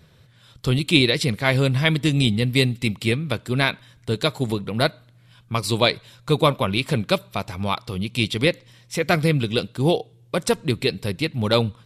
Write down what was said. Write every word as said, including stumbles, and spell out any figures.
Thổ Nhĩ Kỳ đã triển khai hơn hai mươi tư nghìn nhân viên tìm kiếm và cứu nạn tới các khu vực động đất. Mặc dù vậy, Cơ quan Quản lý Khẩn cấp và Thảm họa Thổ Nhĩ Kỳ cho biết sẽ tăng thêm lực lượng cứu hộ bất chấp điều kiện thời tiết mùa đông